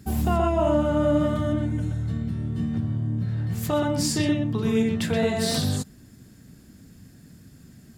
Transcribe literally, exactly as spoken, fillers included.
Fun. Fun simply trends.